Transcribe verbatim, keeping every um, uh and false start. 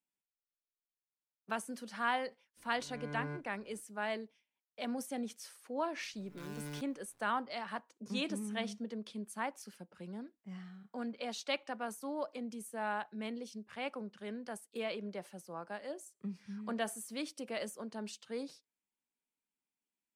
Was ein total falscher mhm. Gedankengang ist, weil er muss ja nichts vorschieben. Das Kind ist da und er hat jedes mhm. Recht, mit dem Kind Zeit zu verbringen. Ja. Und er steckt aber so in dieser männlichen Prägung drin, dass er eben der Versorger ist mhm. und dass es wichtiger ist, unterm Strich